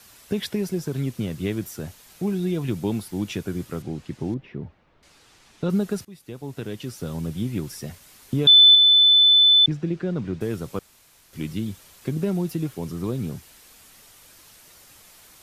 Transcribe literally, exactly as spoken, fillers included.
Так что если Сорнит не объявится, пользу я в любом случае от этой прогулки получу. Однако спустя полтора часа он объявился. Я издалека наблюдая за парой людей, когда мой телефон зазвонил.